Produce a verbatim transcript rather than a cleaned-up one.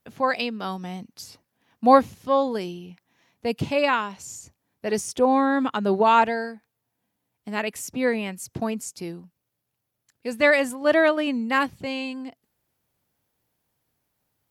for a moment more fully the chaos that a storm on the water and that experience points to. Because there is literally nothing